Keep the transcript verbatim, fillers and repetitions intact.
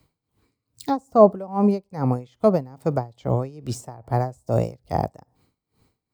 از تابلوهام یک نمایشگاه به نفع بچه‌های بی سرپرست دایر کردم.